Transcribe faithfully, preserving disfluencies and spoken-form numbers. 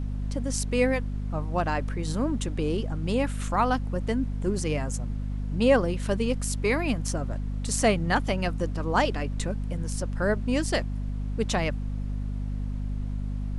to the spirit of what I presume to be a mere frolic with enthusiasm, merely for the experience of it, to say nothing of the delight I took in the superb music, which I